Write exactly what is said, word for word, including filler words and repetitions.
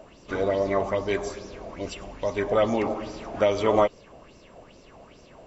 erau analfabeți, poate prea mult, dar ziua mai